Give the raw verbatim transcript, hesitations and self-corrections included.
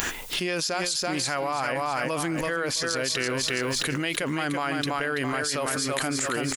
He has asked me how I, loving Paris as I do, could make up my mind to bury myself in the country.